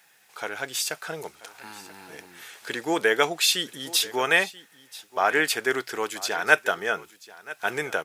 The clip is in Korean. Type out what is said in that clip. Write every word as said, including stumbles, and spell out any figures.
역할을 하기 시작하는 겁니다. 음. 네. 그리고 내가 혹시 이 직원의 말을 제대로 들어주지 않았다면, 않는다면